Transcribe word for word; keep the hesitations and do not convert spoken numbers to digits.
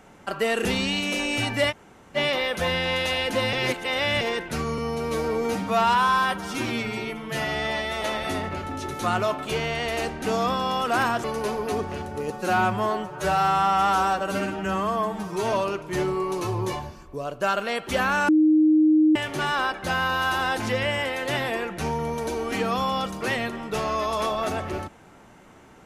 Ride e vede che tu baci me, ci fa l'occhietto lassù e tramontar non vuol più. Guardar le piante matagene nel buio splendore